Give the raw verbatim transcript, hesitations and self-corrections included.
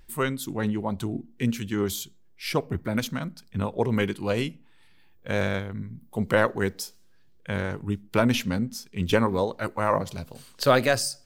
For instance, when you want to introduce shop replenishment in an automated way, um, compared with uh, replenishment in general at warehouse level. So I guess